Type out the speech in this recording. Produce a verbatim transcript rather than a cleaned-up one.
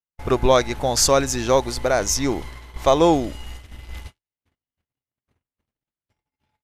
para o blog Consoles e Jogos Brasil. Falou!